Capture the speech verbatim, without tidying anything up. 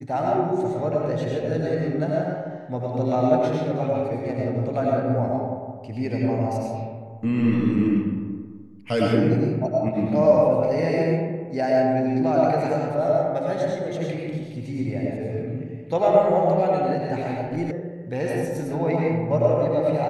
اتعملوا في حوار التأشيرات ده لأنها ما بتطلعلكش أنت لوحدك، فاهمني؟ يعني هي بتطلع لمجموعة كبيرة بمعنى أصح. امم. حلو. فاهمني؟ امم. اه فتلاقيها ايه يعني بيطلع لي كذا حد، فما فيهاش اي مشاكل كتير يعني، فاهمني؟ طبعا هو طبعا التحديد بحس ان هو ايه بره بيبقى فيه